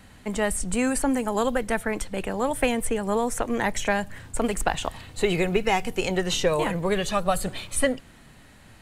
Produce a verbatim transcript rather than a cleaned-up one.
and just do something a little bit different to make it a little fancy, a little something extra, something special. So you're going to be back at the end of the show, yeah. and we're going to talk about some some